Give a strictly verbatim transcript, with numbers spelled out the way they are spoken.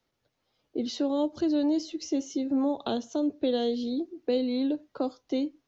Il sera emprisonné successivement à Sainte-Pélagie, Belle-Île, Corté.